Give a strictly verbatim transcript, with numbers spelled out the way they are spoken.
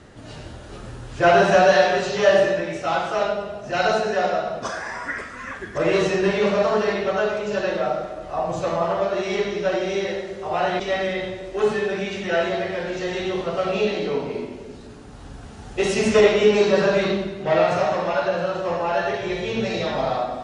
ज्यादा से ज्यादा एवरेज क्या है जिंदगी साठ साल, ज्यादा से ज्यादा, और ये जिंदगी खत्म हो जाएगी, पता भी नहीं चलेगा। आप मुसलमानों का तो ये पिता ये हमारे में उस जिंदगी की तैयारी हमें करनी चाहिए जो खत्म ही नहीं होगी। इस चीज का यकीन नहीं, जैसा भी मौलाना साहब फरमा रहे थे, फरमा रहे थे कि यकीन नहीं है हमारा